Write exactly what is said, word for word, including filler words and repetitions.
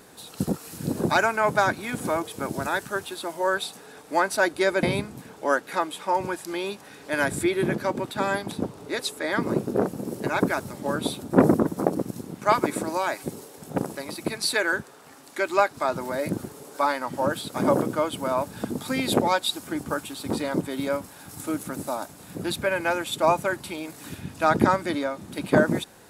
I don't know about you folks, but when I purchase a horse, once I give it a name or it comes home with me and I feed it a couple times, it's family. And I've got the horse probably for life. Things to consider. Good luck, by the way, buying a horse. I hope it goes well. Please watch the pre-purchase exam video. Food for thought. This has been another Stall thirteen dot com video. Take care of yourself.